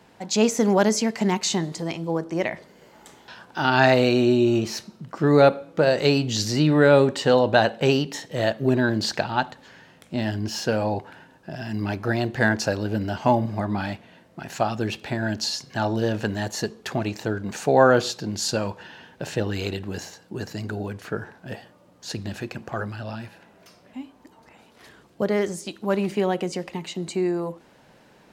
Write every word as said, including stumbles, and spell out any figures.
Jason, what is your connection to the Englewood Theater? I grew up uh, age zero till about eight at Winter and Scott. And so, uh, and my grandparents, I live in the home where my, my father's parents now live, and that's at twenty-third and Forest, and so affiliated with, with Englewood for a significant part of my life. Okay, okay. What is, what do you feel like is your connection to